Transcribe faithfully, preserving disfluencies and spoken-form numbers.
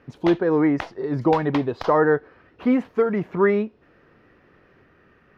Filipe Luis is going to be the starter. He's thirty-three.